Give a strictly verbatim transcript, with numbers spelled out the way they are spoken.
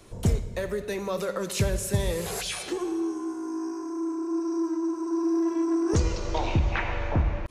Everything Mother Earth transcends.